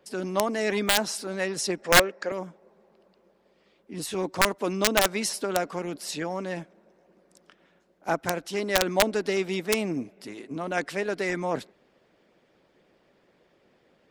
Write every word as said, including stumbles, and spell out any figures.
non è rimasto nel sepolcro, il suo corpo non ha visto la corruzione, appartiene al mondo dei viventi, non a quello dei morti.